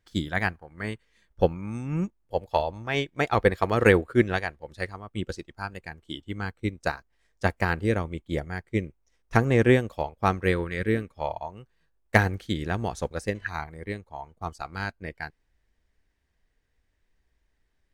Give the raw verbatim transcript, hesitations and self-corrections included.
ขี่แล้วกันผมไม่ผมผมขอไม่ไม่เอาเป็นคำว่าเร็วขึ้นแล้วกันผมใช้คำว่ามีประสิทธิภาพในการขี่ที่มากขึ้นจากจากการที่เรามีเกียร์มากขึ้นทั้งในเรื่องของความเร็วในเรื่องของการขี่แล้วเหมาะสมกับเส้นทางในเรื่องของความสามารถในการ